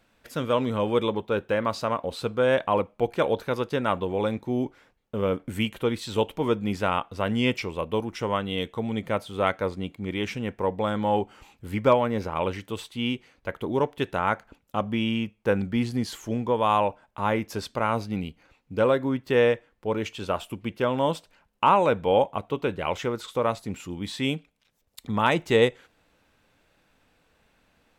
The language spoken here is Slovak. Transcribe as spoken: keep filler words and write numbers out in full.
Chcem veľmi hovoriť, lebo to je téma sama o sebe, ale pokiaľ odchádzate na dovolenku, vy, ktorí ste zodpovední za, za niečo, za doručovanie, komunikáciu s zákazníkmi, riešenie problémov, vybavovanie záležitostí, tak to urobte tak, aby ten biznis fungoval aj cez prázdniny. Delegujte, poriešte zastupiteľnosť, alebo, a toto je ďalšia vec, ktorá s tým súvisí, majte